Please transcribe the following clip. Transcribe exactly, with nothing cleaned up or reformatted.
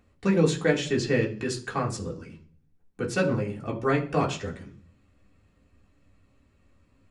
Plato scratched his head disconsolately, but suddenly a bright thought struck him.